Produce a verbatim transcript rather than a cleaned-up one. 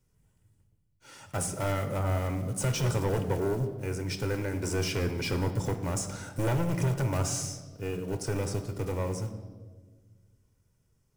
אז הצד של החברות ברור, זה משתלם להן בזה שהן משלמות פחות מס. למה מקלט המס רוצה לעשות את הדבר הזה?